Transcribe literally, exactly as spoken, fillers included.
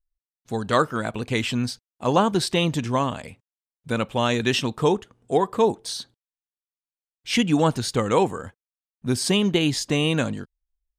For darker applications, allow the stain to dry, then apply additional coat or coats. Should you want to start over, the same-day stain on your